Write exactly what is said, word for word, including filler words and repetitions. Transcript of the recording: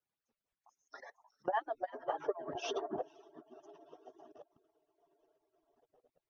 Then the men approached.